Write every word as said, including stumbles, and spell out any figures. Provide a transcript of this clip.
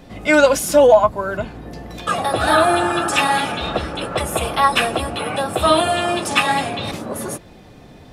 Ew, that was so awkward. A long time. You can say I love you through the phone time.